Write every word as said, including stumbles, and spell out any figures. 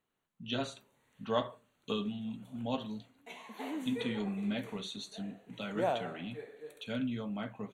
Just drop a model into your macro system directory, turn your microphone